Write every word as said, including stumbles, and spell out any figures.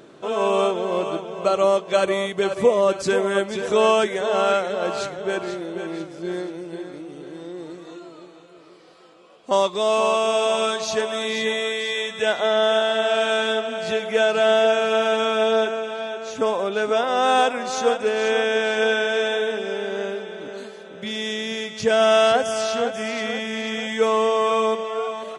برا غریب فاطمه میخوای عشق بریزی. آقا شنیدم جگرت شعله ور شده، بی کس شدی و